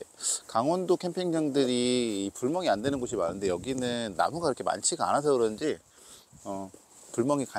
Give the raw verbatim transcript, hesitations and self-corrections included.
강원도 캠핑장들이 불멍이 안 되는 곳이 많은데 여기는 나무가 그렇게 많지가 않아서 그런지 어, 불멍이 가